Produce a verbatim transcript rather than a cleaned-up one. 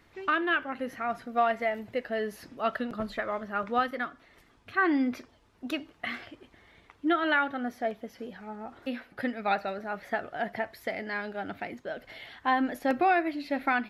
I'm now at Bradley's house with Ryzen because I couldn't concentrate by myself. Why is it not canned? Give, you're not allowed on the sofa, sweetheart. I couldn't revise by myself, except I kept sitting there and going on Facebook. Um, so I brought everything to a friend.